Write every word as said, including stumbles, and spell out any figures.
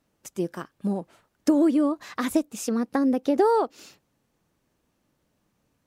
っていうかもう動揺焦ってしまったんだけど、